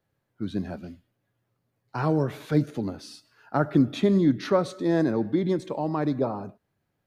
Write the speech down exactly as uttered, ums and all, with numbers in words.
who's in heaven. Our faithfulness, our continued trust in and obedience to Almighty God